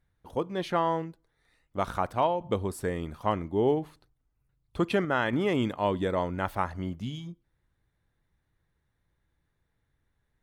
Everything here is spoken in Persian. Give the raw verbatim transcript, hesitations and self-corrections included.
خود نشاند و خطاب به حسین خان گفت تو که معنی این آیه را نفهمیدی،